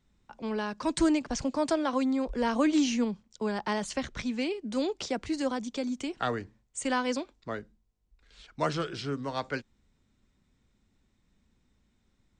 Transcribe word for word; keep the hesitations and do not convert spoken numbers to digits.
on l'a cantonné, parce qu'on cantonne la, réunion, la religion à la sphère privée, donc il y a plus de radicalité. Ah oui. C'est la raison ? Oui. Moi, je, je me rappelle